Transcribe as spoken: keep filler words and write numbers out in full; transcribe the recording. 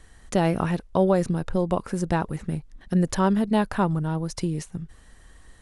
Day I had always my pillboxes about with me, and the time had now come when I was to use them.